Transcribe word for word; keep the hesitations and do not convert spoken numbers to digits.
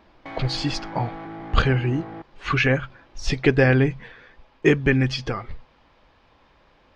consiste en prairies, fougères, cycadales et bennettitales.